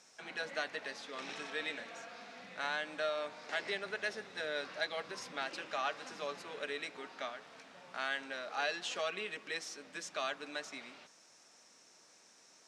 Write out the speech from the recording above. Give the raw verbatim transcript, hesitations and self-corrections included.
parameters that they test you on, which is really nice. And uh, at the end of the test, it, uh, I got this matcher card, which is also a really good card. And uh, I'll surely replace this card with my C V.